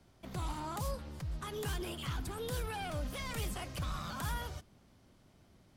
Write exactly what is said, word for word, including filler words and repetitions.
Ball, I'm running out on the road. There is a car.